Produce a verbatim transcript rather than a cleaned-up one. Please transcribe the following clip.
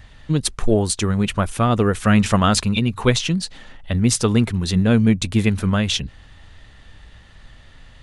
Moments paused during which my father refrained from asking any questions, and Mister Lincoln was in no mood to give information.